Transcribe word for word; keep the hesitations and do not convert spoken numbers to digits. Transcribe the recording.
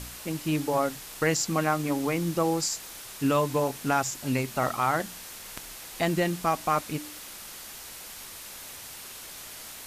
yung keyboard, press mo lang yung Windows logo plus letter R and then pop up it